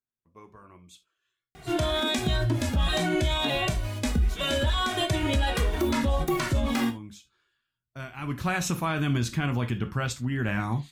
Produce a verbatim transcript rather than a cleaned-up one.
Bo Burnham's. Songs. Uh, I would classify them as kind of like a depressed Weird Al.